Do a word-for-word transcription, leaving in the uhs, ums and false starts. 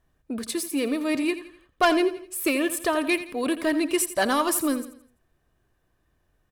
بہٕ چھس ییٚمہ ؤریہ پنٕنۍ سیلز ٹارگیٹ پورٕ کرنہٕ کس تناوس منٛز۔